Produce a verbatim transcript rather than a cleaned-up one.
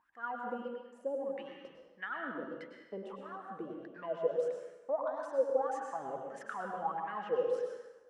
five beat, seven beat, nine beat, and twelve beat measures were also classified as compound measures.